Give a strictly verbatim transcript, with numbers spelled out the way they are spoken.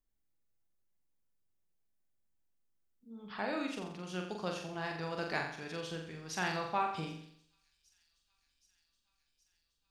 嗯，还有一种就是不可重来给我的感觉，就是比如像一个花瓶。